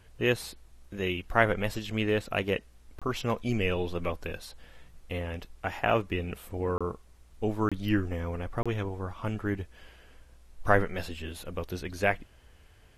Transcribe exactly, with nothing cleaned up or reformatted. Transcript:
This, they private message me this. I get personal emails about this, and I have been for over a year now, and I probably have over a hundred private messages about this exact